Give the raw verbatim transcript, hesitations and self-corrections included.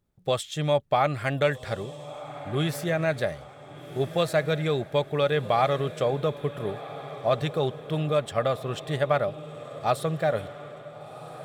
ପଶ୍ଚିମ ପାନ୍‌ହାଣ୍ଡଲ୍‌ଠାରୁ ଲୁଇସିଆନା ଯାଏଁ ଉପସାଗରୀୟ ଉପକୂଳରେ ବାରରୁ ଚଉଦ ଫୁଟ୍‌ରୁ ଅଧିକ ଉତ୍ତୁଙ୍ଗ ଝଡ଼ ସୃଷ୍ଟି ହେବାର ଆଶଙ୍କା ରହିଛି ।